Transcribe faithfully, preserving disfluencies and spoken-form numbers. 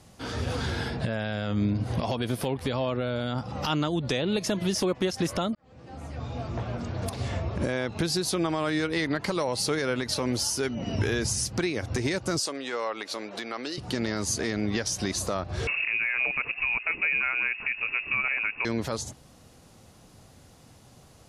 Um, vad har vi för folk? Vi har uh, Anna Odell exempelvis, såg jag på gästlistan. Eh, precis som när man gör egna kalas så är det liksom eh, spretigheten som gör liksom dynamiken i en, i en gästlista. Ungefär